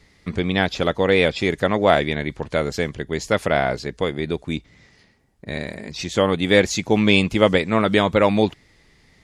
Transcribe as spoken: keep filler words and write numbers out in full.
Trump minaccia la Corea, cercano guai, viene riportata sempre questa frase, poi vedo qui eh, ci sono diversi commenti, vabbè, non abbiamo però molto